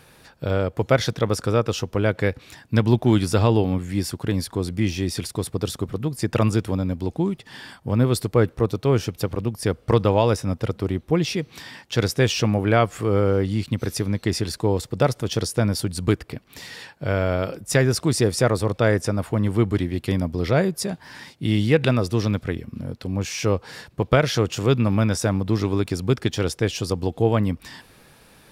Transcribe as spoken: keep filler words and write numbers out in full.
По-перше, треба сказати, що поляки не блокують загалом ввіз українського збіжжя і сільськогосподарської продукції, транзит вони не блокують. Вони виступають проти того, щоб ця продукція продавалася на території Польщі через те, що, мовляв, їхні працівники сільського господарства через те несуть збитки. Ця дискусія вся розгортається на фоні виборів, які наближаються, і є для нас дуже неприємною. Тому що, по-перше, очевидно, ми несемо дуже великі збитки через те, що заблоковані